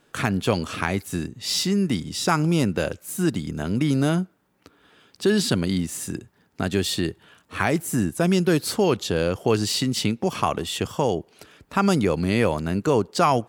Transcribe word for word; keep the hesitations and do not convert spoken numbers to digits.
看重孩子心理上面的自理能力呢？这是什么意思？那就是孩子在面对挫折或是心情不好的时候，他们有没有能够照